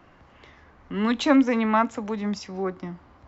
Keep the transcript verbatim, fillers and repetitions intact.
ну чем заниматься будем сегодня